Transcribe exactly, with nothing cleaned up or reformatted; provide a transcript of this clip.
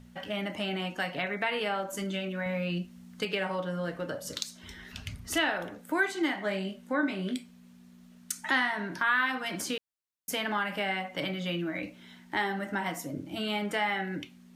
in a panic like everybody else in January to get a hold of the liquid lipsticks. So fortunately for me, um, I went to Santa Monica at the end of January um, with my husband, and um,